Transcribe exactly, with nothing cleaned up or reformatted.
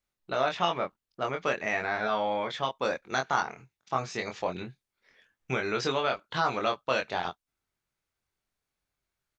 แล้วก็ชอบแบบเราไม่เปิดแอร์นะเราชอบเปิดหน้าต่างฟังเสียงฝนเหมือนรู้สึกว่าแบบถ้าเหมือนเราเปิดจาก